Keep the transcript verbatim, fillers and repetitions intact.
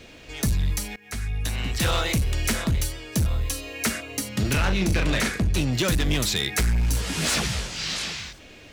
Radio Internet, enjoy the music.